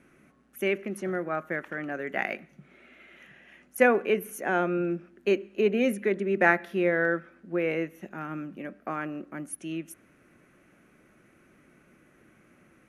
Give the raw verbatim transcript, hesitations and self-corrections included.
Save consumer welfare for another day. So it's um, it it is good to be back here with um, you know on on Steve's